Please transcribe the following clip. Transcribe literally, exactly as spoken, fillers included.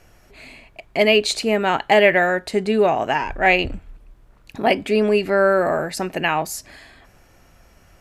an H T M L editor to do all that, right? Like Dreamweaver or something else.